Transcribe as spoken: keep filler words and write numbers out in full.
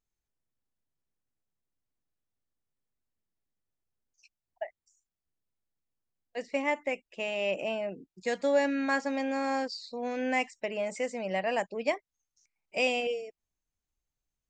Pues fíjate que eh, yo tuve más o menos una experiencia similar a la tuya. Eh,